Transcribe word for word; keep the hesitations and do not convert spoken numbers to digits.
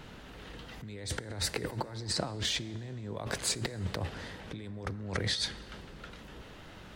Mi esperas ke okazis al ŝi neniu akcidento, li murmuris.